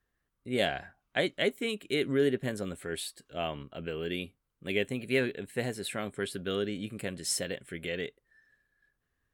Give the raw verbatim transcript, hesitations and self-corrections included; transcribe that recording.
Yeah, I, I think it really depends on the first um ability. Like I think if you have if it has a strong first ability, you can kind of just set it and forget it.